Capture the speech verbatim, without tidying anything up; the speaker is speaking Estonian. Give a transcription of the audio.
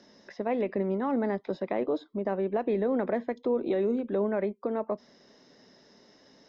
See välja kriminaalmenetluse käigus, mida viib läbi Lõuna prefektuur ja juhib Lõuna ringkonnaprokuratuur.